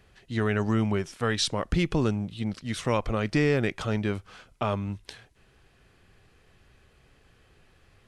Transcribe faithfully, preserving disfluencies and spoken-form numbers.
you're in a room with very smart people and you you throw up an idea and it kind of um,